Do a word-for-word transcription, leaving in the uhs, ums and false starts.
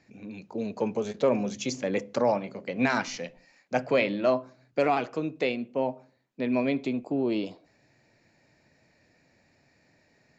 un compositore, un musicista elettronico che nasce da quello, però al contempo nel momento in cui